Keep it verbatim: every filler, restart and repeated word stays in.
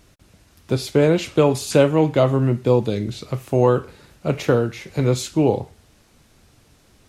The Spanish built several government buildings, a fort, a church, and a school.